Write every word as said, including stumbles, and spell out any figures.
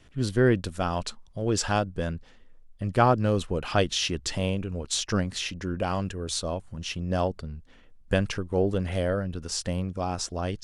He was very devout, always had been, and God knows what heights she attained and what strength she drew down to herself when she knelt and bent her golden hair into the stained glass light.